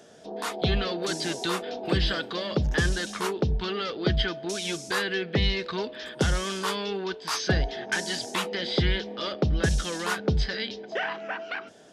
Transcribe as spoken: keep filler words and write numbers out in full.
You know what to do when Shako and the crew pull up with your boot, you better be cool. I don't know what to say, I just beat that shit up like karate.